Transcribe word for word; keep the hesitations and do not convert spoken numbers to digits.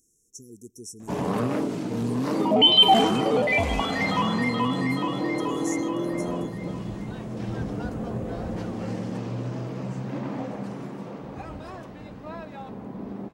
Try to get this in there.